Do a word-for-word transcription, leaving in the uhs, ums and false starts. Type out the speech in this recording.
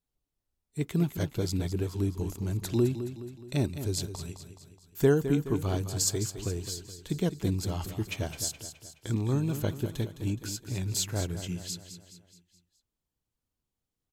It can affect us negatively both mentally and physically. Therapy provides a safe place to get things off your chest and learn effective techniques and strategies.